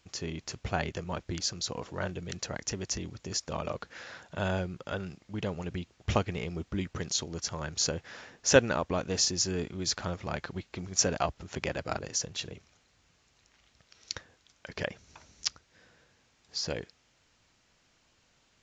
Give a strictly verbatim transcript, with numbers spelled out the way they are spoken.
to to play, there might be some sort of random interactivity with this dialogue, um, and we don't want to be plugging it in with blueprints all the time. So setting it up like this is a, it was kind of like we can, we can set it up and forget about it essentially. Okay, so